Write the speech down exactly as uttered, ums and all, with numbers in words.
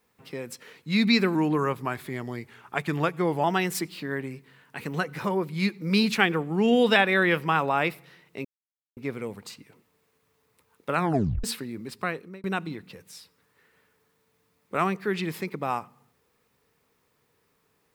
kids. You be the ruler of my family. I can let go of all my insecurity. I can let go of you, me trying to rule that area of my life and give it over to you. But I don't know what it is for you. It's probably maybe not be your kids. But I want to encourage you to think about